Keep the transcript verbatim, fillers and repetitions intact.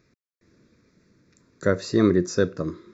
ко всем рецептам